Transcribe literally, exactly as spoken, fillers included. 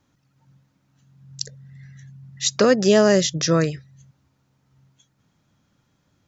что делаешь джой